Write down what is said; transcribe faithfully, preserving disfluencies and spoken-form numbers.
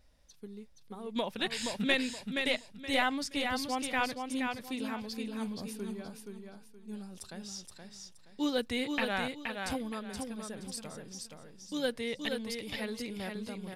Selvfølgelig. Meget åben over for det. Men, men det, det er måske det er på Swan Scout. Min profil har måske ni hundrede følgere. ni hundrede og halvtreds. Ud af det er der to hundrede mennesker, der ser min stories. Ud af det er det måske halvdelen af dem, der